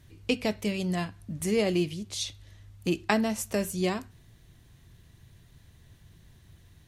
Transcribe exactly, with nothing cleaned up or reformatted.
Ekaterina Dzehalevitch et Anastasia